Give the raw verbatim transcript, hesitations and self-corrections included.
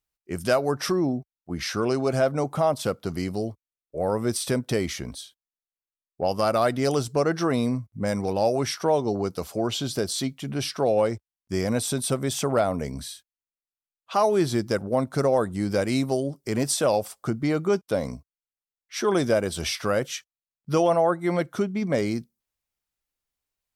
If that were true, we surely would have no concept of evil or of its temptations. While that ideal is but a dream, man will always struggle with the forces that seek to destroy the innocence of his surroundings. How is it that one could argue that evil in itself could be a good thing? Surely that is a stretch, though an argument could be made